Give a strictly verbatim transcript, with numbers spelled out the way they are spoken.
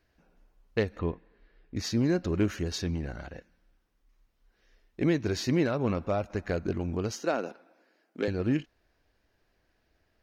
Ecco, il seminatore uscì a seminare. E mentre seminava una parte cadde lungo la strada. Vennero